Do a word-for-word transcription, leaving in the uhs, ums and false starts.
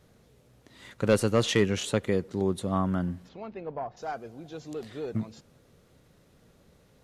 Kad esat atšķīruši, sakiet lūdzu āmen.